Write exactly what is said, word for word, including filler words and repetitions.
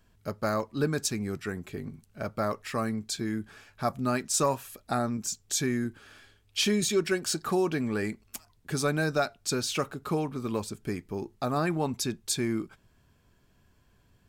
about limiting your drinking, about trying to have nights off and to choose your drinks accordingly, because I know that uh, struck a chord with a lot of people. And I wanted to